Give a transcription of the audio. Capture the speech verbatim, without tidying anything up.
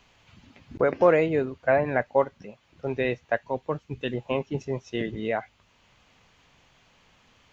Fue por ello educada en la corte, donde destacó por su inteligencia y sensibilidad.